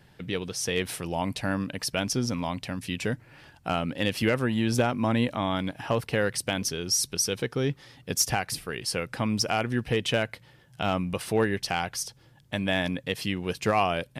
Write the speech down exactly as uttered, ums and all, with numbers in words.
be able to save for long-term expenses and long-term future. Um, and if you ever use that money on healthcare expenses specifically, it's tax-free. So it comes out of your paycheck um, before you're taxed. And then if you withdraw it